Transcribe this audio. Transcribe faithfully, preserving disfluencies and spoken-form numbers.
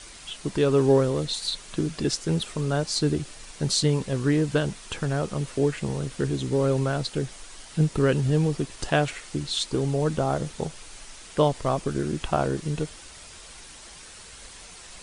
with the other royalists to a distance from that city, and seeing every event turn out unfortunately for his royal master, and threaten him with a catastrophe still more direful, thought proper to retire into